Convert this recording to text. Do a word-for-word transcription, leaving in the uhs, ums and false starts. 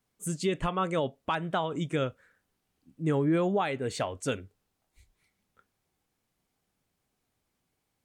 直接他妈给我搬到一个纽约外的小镇。